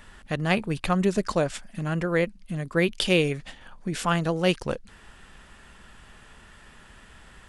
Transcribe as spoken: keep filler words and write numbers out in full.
At night we come to the cliff, and under it, in a great cave, we find a lakelet.